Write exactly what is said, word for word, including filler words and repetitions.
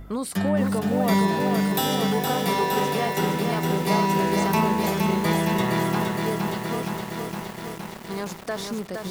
Ну сколько можно? Чтобы каждый предприятие меня появлялся на десятом метре. У меня уже тошнит от